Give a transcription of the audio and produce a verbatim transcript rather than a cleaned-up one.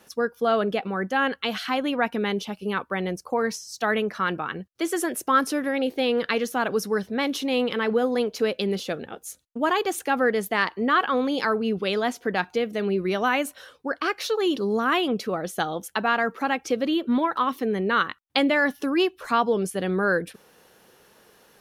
workflow and get more done, I highly recommend checking out Brendan's course, Starting Kanban. This isn't sponsored or anything. I just thought it was worth mentioning, and I will link to it in the show notes. What I discovered is that not only are we way less productive than we realize, we're actually lying to ourselves about our productivity more often than not. And there are three problems that emerge.